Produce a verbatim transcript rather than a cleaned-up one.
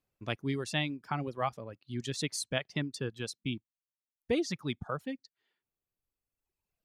like we were saying kind of with Rafa, like you just expect him to just be basically perfect.